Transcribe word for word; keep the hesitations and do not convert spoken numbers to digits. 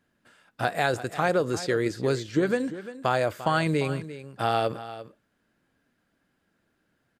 uh, as the title of the series, was driven by a finding of